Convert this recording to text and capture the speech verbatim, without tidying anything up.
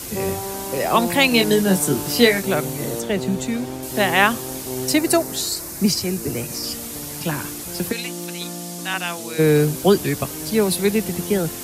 øh, omkring midnatstid, cirka klokken treogtyve tyve, der er T V to's Michelle Bellage klar. Selvfølgelig, fordi der er der jo øh, rød løber. De er jo selvfølgelig dedikeret